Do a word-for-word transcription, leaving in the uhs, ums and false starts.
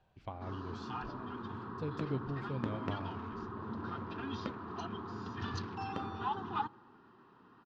法拉利的系统。在这个部分呢，啊、呃。